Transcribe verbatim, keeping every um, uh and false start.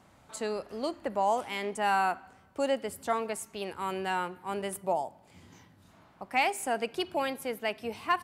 to loop the ball and uh, put it the strongest spin on, the, on this ball. Okay, so the key points is like you have